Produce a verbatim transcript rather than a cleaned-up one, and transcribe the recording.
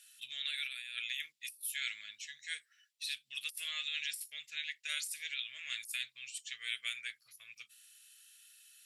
ona göre ayarlayayım istiyorum hani çünkü işte burada sana az önce spontanelik dersi veriyordum ama hani sen konuştukça böyle ben de kafamda